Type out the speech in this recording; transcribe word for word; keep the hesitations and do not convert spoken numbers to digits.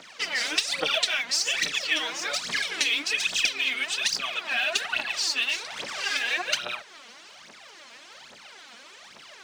Second kill leading to the chimney, which is on the pad, sitting.